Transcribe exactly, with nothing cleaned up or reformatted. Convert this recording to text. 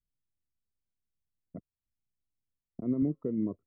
انا ممكن ما